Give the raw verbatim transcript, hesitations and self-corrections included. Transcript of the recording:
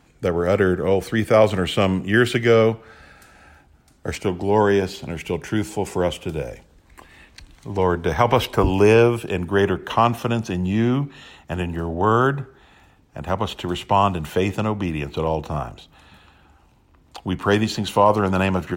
that were uttered, oh, three thousand or some years ago are still glorious and are still truthful for us today. Lord, to help us to live in greater confidence in you and in your word, and help us to respond in faith and obedience at all times. We pray these things, Father, in the name of your